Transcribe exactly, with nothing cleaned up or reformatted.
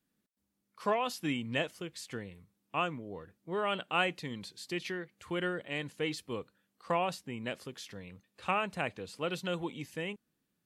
Cross the Netflix stream. I'm Ward. We're on iTunes, Stitcher, Twitter, and Facebook. Cross the Netflix stream. Contact us. Let us know what you think.